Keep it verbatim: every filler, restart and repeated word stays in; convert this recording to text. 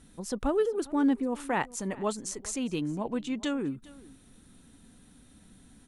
Well, suppose it was one of your frets and it wasn't succeeding, what would you do?